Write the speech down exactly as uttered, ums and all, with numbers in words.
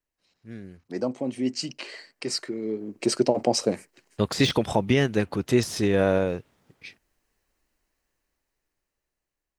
Hmm. Mais d'un point de vue éthique, qu'est-ce que qu'est-ce que tu en penserais? Donc si je comprends bien, d'un côté, c'est euh,